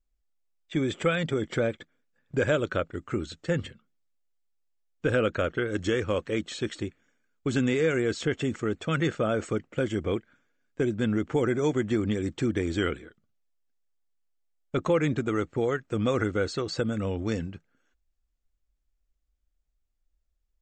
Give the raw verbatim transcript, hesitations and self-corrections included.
She was trying to attract the helicopter crew's attention. The helicopter, a Jayhawk H sixty, was in the area searching for a twenty-five foot pleasure boat that had been reported overdue nearly two days earlier. According to the report, the motor vessel Seminole Wind